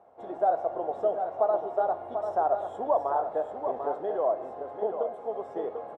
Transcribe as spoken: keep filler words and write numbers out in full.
Utilizar essa promoção para ajudar a fixar a sua marca entre as melhores. Contamos com você.